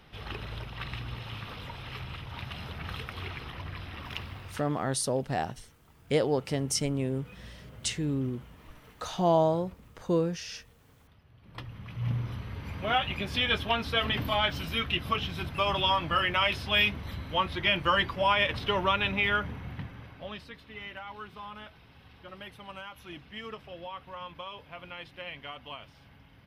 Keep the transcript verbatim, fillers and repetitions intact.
from our soul path. It will continue to call, push. Well, you can see this one seventy-five Suzuki pushes its boat along very nicely. Once again, very quiet. It's still running here. Only sixty-eight hours on it. It's going to make someone an absolutely beautiful walk-around boat. Have a nice day and God bless.